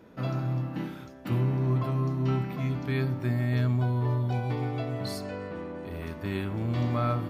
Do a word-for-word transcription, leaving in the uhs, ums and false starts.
Tudo que perdemos, perdeu uma